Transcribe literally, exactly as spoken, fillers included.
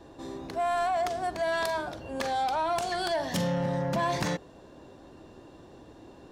Blah, blah, blah.